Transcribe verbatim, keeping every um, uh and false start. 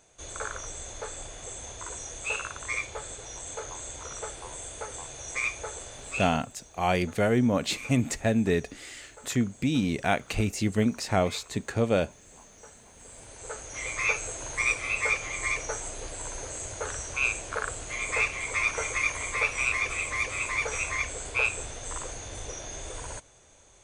That I very much intended to be at Katie Rink's house to cover.